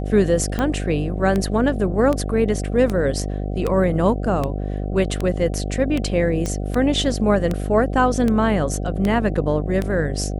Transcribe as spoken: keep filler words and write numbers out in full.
Through this country runs one of the world's greatest rivers, the Orinoco, which with its tributaries furnishes more than four thousand miles of navigable rivers.